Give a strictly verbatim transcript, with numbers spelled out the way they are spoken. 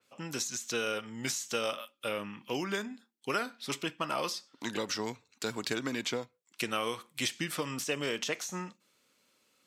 Das ist der Mister Ähm, Olin, oder? So spricht man aus? Ich glaube schon. Der Hotelmanager. Genau. Gespielt von Samuel Jackson.